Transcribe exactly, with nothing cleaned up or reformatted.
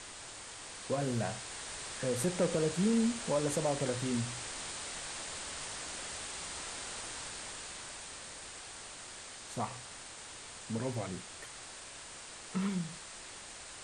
ولا ستة وتلاتين ولا سبعة وتلاتين؟ صح، برافو عليك.